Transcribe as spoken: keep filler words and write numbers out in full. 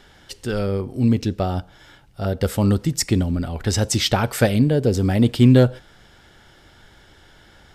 äh, unmittelbar äh, davon Notiz genommen auch. Das hat sich stark verändert. Also meine Kinder